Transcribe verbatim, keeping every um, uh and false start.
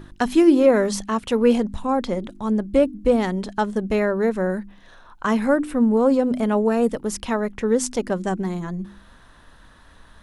A few years after we had parted on the big bend of the Bear River, I heard from William in a way that was characteristic of the man.